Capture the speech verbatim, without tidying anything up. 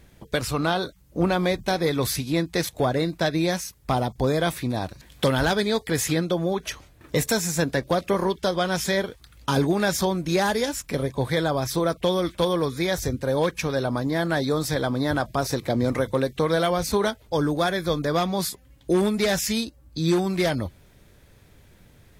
Personal, una meta de los siguientes cuarenta días para poder afinar. Tonalá ha venido creciendo mucho. Estas sesenta y cuatro rutas van a ser, algunas son diarias, que recoge la basura todo, todos los días, entre ocho de la mañana y once de la mañana pasa el camión recolector de la basura, o lugares donde vamos un día sí y un día no.